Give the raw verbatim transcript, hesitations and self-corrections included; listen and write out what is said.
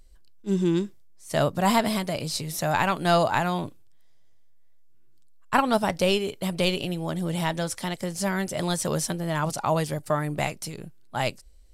Mm-hmm. So, but I haven't had that issue. So I don't know. I don't, I don't know if I dated, have dated anyone who would have those kind of concerns unless it was something that I was always referring back to. Like,